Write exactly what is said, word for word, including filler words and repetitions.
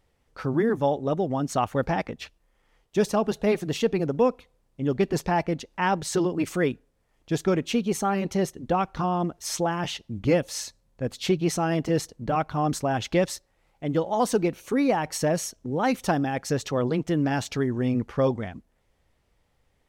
Career Vault Level one software package. Just help us pay for the shipping of the book, and you'll get this package absolutely free. Just go to cheekyscientist.com slash gifts. That's cheekyscientist.com slash gifts. And you'll also get free access, lifetime access to our LinkedIn Mastery Ring program.